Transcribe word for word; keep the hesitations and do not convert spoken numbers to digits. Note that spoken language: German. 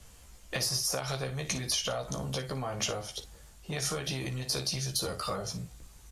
Es ist Sache der Mitgliedstaaten und der Gemeinschaft, hierfür die Initiative zu ergreifen.